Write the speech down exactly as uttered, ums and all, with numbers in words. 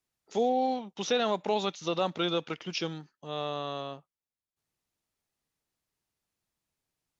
Какво последен въпрос да ти задам преди да приключим? А...